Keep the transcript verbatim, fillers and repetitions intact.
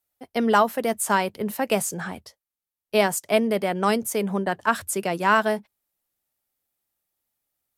im Laufe der Zeit in Vergessenheit. Erst Ende der neunzehnhundertachtziger Jahre